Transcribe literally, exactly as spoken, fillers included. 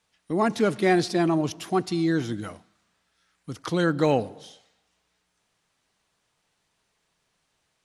We went to Afghanistan almost twenty years ago with clear goals.